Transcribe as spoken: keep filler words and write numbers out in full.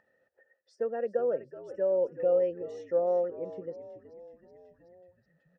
Still got it going. Still going strong into this